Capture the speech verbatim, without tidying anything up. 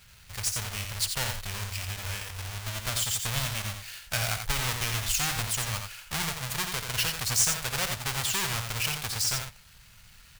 Ministero dei Trasporti, oggi le mobilità sostenibili, eh, a quello che è il Sud, insomma, un confronto a trecentosessanta gradi, come sono a trecentosessanta